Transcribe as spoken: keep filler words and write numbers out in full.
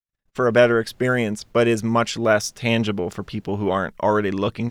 for a better experience, but is much less tangible for people who aren't already looking